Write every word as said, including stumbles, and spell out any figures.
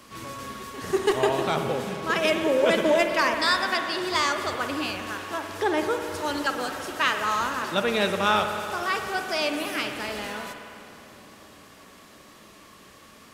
อ๋อครับผมมาเอ็นหมูเอ็นหมูเอ็นไก่น่าจะเป็นปีที่แล้วประสบอุบัติเหตุค่ะเกิดอะไรขึ้นชนกับรถสิบแปดล้อค่ะแล้วเป็นไงสภาพตอนแรกคิดว่าตัวเองไม่หายใจแล้ว